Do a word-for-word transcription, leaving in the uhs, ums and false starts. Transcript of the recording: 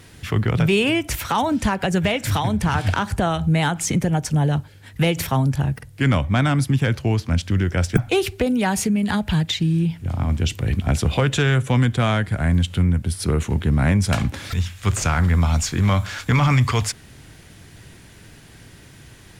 Weltfrauentag, also Weltfrauentag, achter März, internationaler Weltfrauentag. Genau, mein Name ist Michael Trost, mein Studiogast. Ich bin Yasemin Apache. Ja, und wir sprechen also heute Vormittag eine Stunde bis zwölf Uhr gemeinsam. Ich würde sagen, wir machen es wie immer. Wir machen ihn kurz.